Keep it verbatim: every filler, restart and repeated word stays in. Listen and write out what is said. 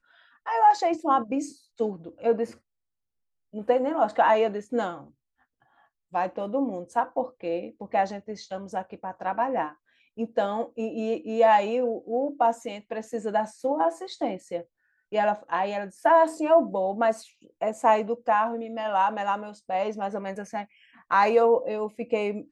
Aí eu achei isso um absurdo. Eu disse, não tem nem lógica. Aí eu disse, não, vai todo mundo. Sabe por quê? Porque a gente estamos aqui para trabalhar. Então, e, e, e aí o, o paciente precisa da sua assistência. E ela, aí ela disse, ah, assim eu vou, mas é sair do carro e me melar, melar meus pés, mais ou menos assim. Aí eu, eu fiquei